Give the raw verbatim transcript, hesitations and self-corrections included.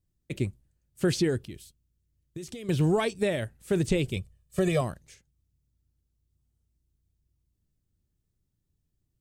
for Syracuse. This game is right there for the taking for the Orange.